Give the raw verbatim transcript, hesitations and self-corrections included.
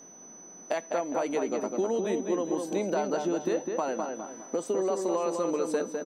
একটা পাইকারি কথা, কোনোদিন কোনো মুসলিম দাস দাসী হতে পারে না। রাসূলুল্লাহ সাল্লাল্লাহু আলাইহি ওয়াসাল্লাম বলেছেন